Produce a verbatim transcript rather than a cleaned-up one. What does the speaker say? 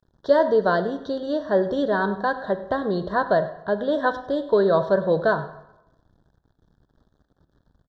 क्या दिवाली के लिए हल्दीराम का खट्टा मीठा पर अगले हफ्ते कोई ऑफ़र होगा?